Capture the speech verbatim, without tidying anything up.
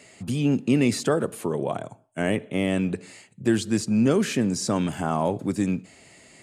being in a startup for a while, all right? And there's this notion somehow within